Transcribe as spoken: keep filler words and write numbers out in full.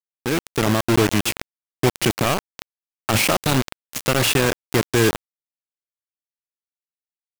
która ma urodzić chłopczyka, a szatan stara się jakby